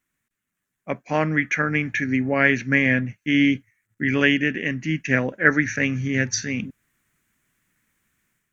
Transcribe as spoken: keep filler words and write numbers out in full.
Upon returning to the wise man, he related in detail everything he had seen.